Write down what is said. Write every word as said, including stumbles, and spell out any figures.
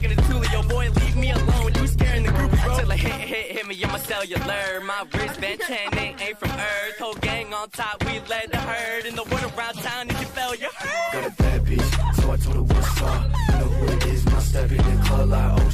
fucking a Tulio, boy, leave me alone. You scaring the group, bro. Till I hit, hit, hit me on my cellular. My wristband chain ain't from Earth. Whole gang on top, we led the herd. And the word around town is you fell, you heard. Got a bad bitch, so I told her what's up. You know who it is, my step in the club like, oh.